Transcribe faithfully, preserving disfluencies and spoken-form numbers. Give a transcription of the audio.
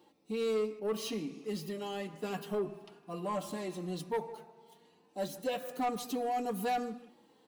he or she is denied that hope. Allah says in His book, as death comes to one of them,